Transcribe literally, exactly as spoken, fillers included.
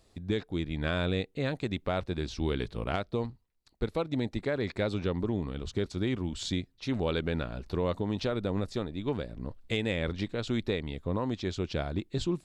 del Quirinale e anche di parte del suo elettorato? Per far dimenticare il caso Gianbruno e lo scherzo dei russi ci vuole ben altro, a cominciare da un'azione di governo energica sui temi economici e sociali e sul